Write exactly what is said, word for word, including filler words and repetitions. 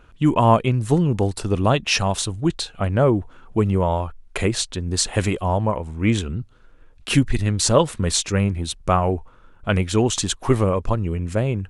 You are invulnerable to the light shafts of wit, I know, when you are cased in this heavy armour of reason. Cupid himself may strain his bow, and exhaust his quiver upon you in vain.